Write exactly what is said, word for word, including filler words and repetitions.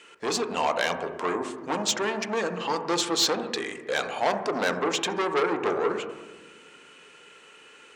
Is it not ample proof, when strange men haunt this vicinity, and haunt the members to their very doors?